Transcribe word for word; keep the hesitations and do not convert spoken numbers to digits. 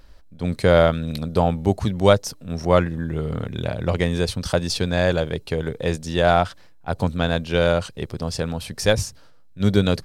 Donc, euh, dans beaucoup de boîtes, on voit le, la, l'organisation traditionnelle avec le S D R, Account Manager et potentiellement Success. Nous, de notre